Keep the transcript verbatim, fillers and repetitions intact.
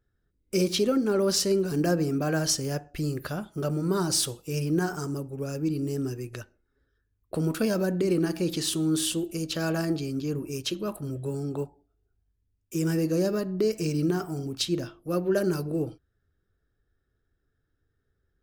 Ekiro naloose nga ndaba embalaasi eya pinka nga mu maaso erina amagulu abiri n'emabega. Ku mutwe yabadde erinako ekisunsu ekya langi enjeru ekigwa ku mugongo. Emabega yabadde erina omukira wabula nagwo